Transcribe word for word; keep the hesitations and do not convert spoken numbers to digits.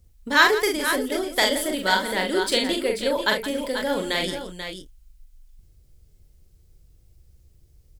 భారతదేశంలో తలసరి వాహనాలు చండీగఢ్లో అత్యధికంగా ఉన్నాయి.